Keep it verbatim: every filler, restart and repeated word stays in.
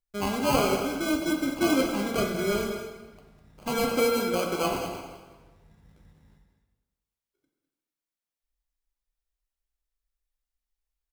然后这个就是这个成本呢，它的收入比较高。